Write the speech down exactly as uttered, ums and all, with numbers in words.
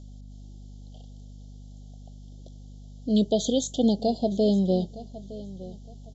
непосредственно каха бэ эм вэ.